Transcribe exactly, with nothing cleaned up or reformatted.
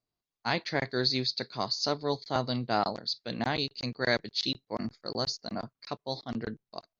Eye trackers used to cost several thousand dollars, but now you can grab a cheap one for less than a couple hundred bucks.